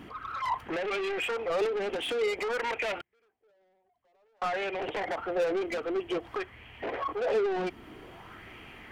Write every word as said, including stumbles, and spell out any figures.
laba iyo shan oo dhashay gabar markaas ayay noo soo baxday wiilka kala joogtay